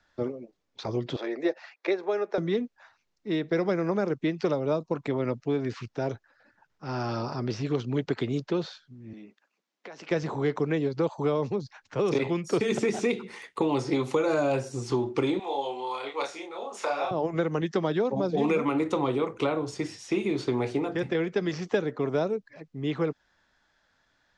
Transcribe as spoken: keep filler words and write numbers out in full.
los adultos hoy en día, que es bueno también, eh, pero bueno, no me arrepiento, la verdad, porque bueno, pude disfrutar a, a mis hijos muy pequeñitos, y casi casi jugué con ellos, ¿no? Jugábamos todos Sí, juntos. sí, sí, sí, como si fuera su primo o algo así, ¿no? O sea, Ah, un hermanito mayor, o, más o un bien, ¿no? hermanito mayor, claro, sí, sí, sí, o sea, Fíjate, imagínate. ahorita me hiciste recordar, mi hijo, el